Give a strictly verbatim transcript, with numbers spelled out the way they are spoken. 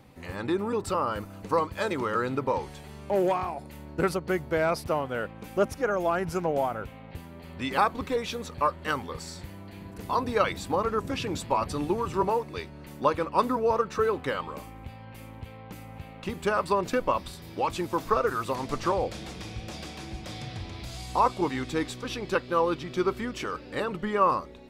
and in real time from anywhere in the boat. Oh wow, there's a big bass down there. Let's get our lines in the water. The applications are endless. On the ice, monitor fishing spots and lures remotely, like an underwater trail camera. Keep tabs on tip-ups, watching for predators on patrol. Aqua-Vu takes fishing technology to the future and beyond.